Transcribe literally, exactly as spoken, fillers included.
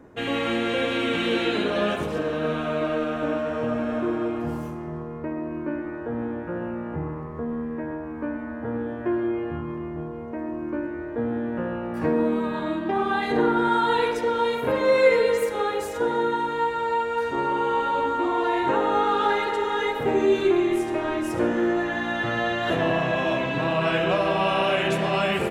Feast, I stand.